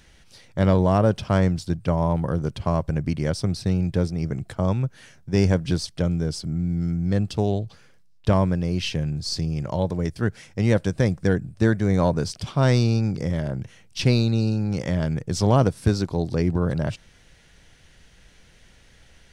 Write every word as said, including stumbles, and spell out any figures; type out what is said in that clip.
And a lot of times the dom or the top in a B D S M scene doesn't even come. They have just done this mental domination scene all the way through. And you have to think they're they're doing all this tying and chaining, and it's a lot of physical labor and action.